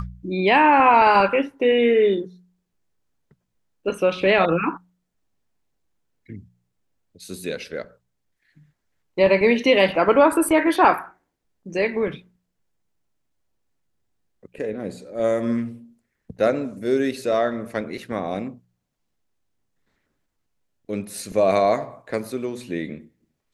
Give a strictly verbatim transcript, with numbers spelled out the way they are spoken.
Ja, richtig. Das war schwer, oder? Hm. Das ist sehr schwer. Ja, da gebe ich dir recht. Aber du hast es ja geschafft. Sehr gut. Okay, nice. Ähm, dann würde ich sagen, fange ich mal an. Und zwar kannst du loslegen.